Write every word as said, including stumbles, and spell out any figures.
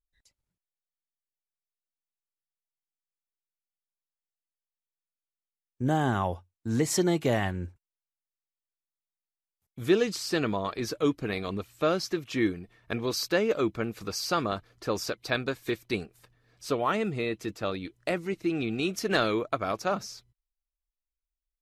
Now, listen again. Village Cinema is opening on the first of June and will stay open for the summer till September fifteenth. So I am here to tell you everything you need to know about us.